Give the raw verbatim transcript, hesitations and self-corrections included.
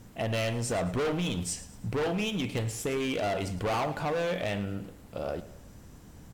And then uh, bromines. Bromine, you can say uh, is brown color, and uh,